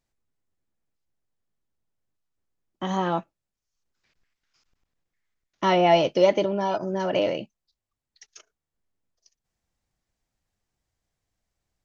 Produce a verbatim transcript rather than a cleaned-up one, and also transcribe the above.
Ajá, a ver, a ver, te voy a tirar una, una breve.